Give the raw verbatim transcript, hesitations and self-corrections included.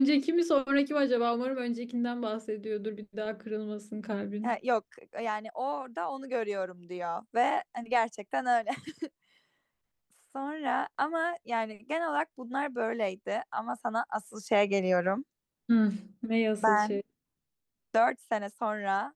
Önceki mi sonraki mi acaba? Umarım öncekinden bahsediyordur. Bir daha kırılmasın kalbin. Ha, yok yani orada onu görüyorum diyor ve hani gerçekten öyle. Sonra ama yani genel olarak bunlar böyleydi ama sana asıl şeye geliyorum. Hı, ne asıl Ben şey? dört sene sonra